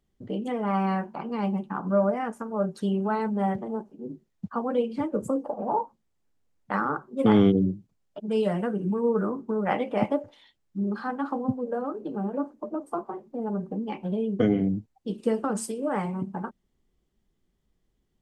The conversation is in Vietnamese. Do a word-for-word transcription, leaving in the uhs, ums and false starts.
kiểu như là cả ngày hoạt động rồi á, xong rồi chiều qua về nên là cũng không có đi hết được phố cổ đó. Với lại Ừ. em đi rồi nó bị mưa nữa, mưa rải nó trả thích. Ừ, không- nó không có mưa lớn nhưng mà nó lất phất lất phất á, nên là mình cũng ngại đi. Ừ. Thì chơi có một xíu à, và nó